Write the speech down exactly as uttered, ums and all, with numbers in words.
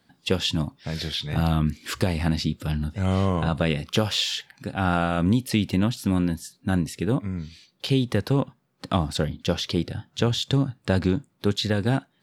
Josh の、Josh ね、um, 深い話いっぱいあるので。あ、but yeah, Josh、uh, についての質問です、なんですけど、うん、ケイタと、あ、oh, sorry, Josh ケイタ。Josh とダグ、どちらが